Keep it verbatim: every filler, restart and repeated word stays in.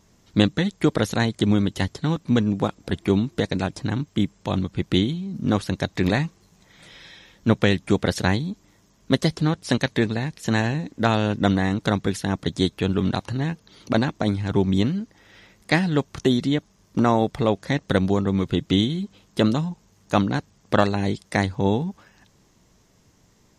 មានពេលជួបប្រស្រ័យជាមួយម្ចាស់ឆ្នោតមិនវគ្គប្រជុំពាក់កណ្ដាលឆ្នាំពីរពាន់ยี่สิบสองនៅសង្កាត់រឿងឡាកនៅពេលជួបប្រស្រ័យម្ចាស់ឆ្នោតសង្កាត់រឿងឡាកស្នើដល់តំណាងក្រុមប្រឹក្សាប្រជាជនលំដាប់ថ្នាក់បណ្ដាបញ្ហារួមមានការលុបផ្ទៃរាបនៅផ្លូវខេត្តchínยี่สิบสองចំណុះកំណត់ប្រឡាយកាយហូ